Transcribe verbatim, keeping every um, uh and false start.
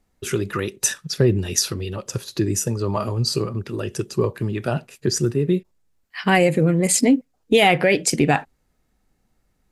It's really great. It's very nice for me not to have to do these things on my own. So I'm delighted to welcome you back, Kusala Devi. Hi, everyone listening. Yeah, great to be back.